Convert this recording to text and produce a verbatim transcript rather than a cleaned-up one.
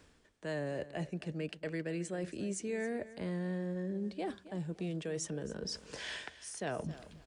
that I think could make everybody's life easier. And yeah, I hope you enjoy some of those. So